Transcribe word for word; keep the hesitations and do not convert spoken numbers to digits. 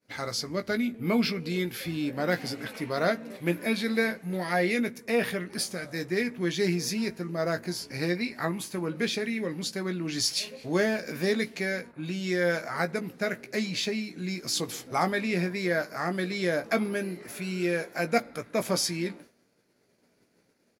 الحرس الوطني موجودين في مراكز الاختبارات من أجل معاينة آخر الاستعدادات وجاهزية المراكز هذه على المستوى البشري والمستوى اللوجستي، وذلك لعدم ترك أي شيء للصدفة. العملية هذه عملية أمن في أدق التفاصيل.